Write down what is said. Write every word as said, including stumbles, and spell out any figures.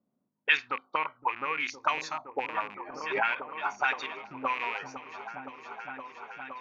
Es doctor honoris causa por la Universidad La Salle Noroeste.